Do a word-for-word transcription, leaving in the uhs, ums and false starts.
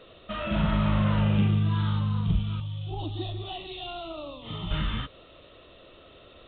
Bullshit Radio!